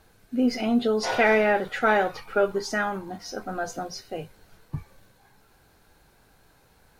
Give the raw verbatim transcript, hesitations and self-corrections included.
These angels carry out a trial to probe the soundness of a Muslim's faith.